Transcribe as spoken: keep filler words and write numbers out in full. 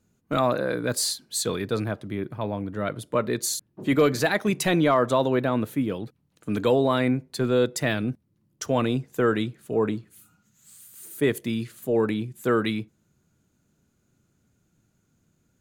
Well, uh, that's silly. It doesn't have to be how long the drive is. But it's if you go exactly ten yards all the way down the field, from the goal line to the ten, twenty, thirty, forty, fifty, forty, thirty.